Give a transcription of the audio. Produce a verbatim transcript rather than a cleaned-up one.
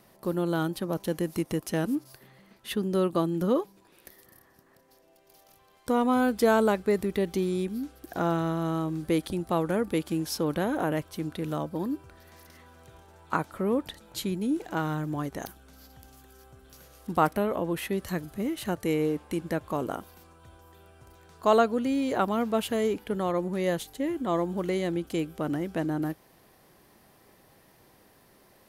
কোনো লাঞ্চ বাচ্চাদের দিতে চান, সুন্দর গন্ধ। তো আমার যা লাগবে দুইটা ডিম, বেকিং পাউডার, বেকিং সোডা আর এক চিমটি লবণ, আখরোট, চিনি আর ময়দা। বাটার অবশ্যই থাকবে, সাথে তিনটা কলা। কলাগুলি আমার বাসায় একটু নরম হয়ে আসছে, নরম হলেই আমি কেক বানাই। ব্যানানা